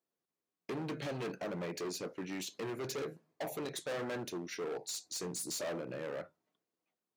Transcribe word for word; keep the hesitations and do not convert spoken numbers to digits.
Independent animators have produced innovative, often experimental shorts since the silent era.